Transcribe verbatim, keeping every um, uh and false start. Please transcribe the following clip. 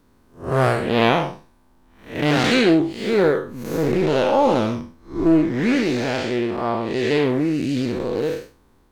Yeah. And you, you're really on them. We really have it on. They really evil.